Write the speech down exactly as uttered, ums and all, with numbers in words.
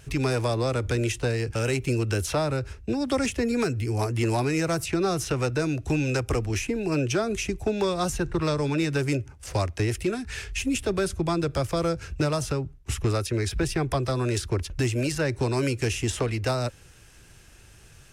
ultima evaluare pe niște ratinguri de țară. Nu dorește nimeni din oameni. E rațional să vedem cum ne prăbușim în geanc și cum aseturile României devin foarte ieftine și niște băieți cu bani de pe afară ne lasă, scuzați-mi expresia, în pantalonii scurți. Deci miza economică și solidară